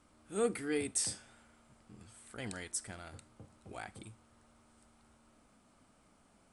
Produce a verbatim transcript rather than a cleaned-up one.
Oh, great. The frame rate's kind of wacky.